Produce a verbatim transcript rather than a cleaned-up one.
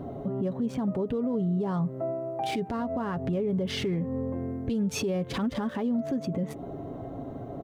也会像伯多禄一样去八卦别人的事，并且常常还用自己的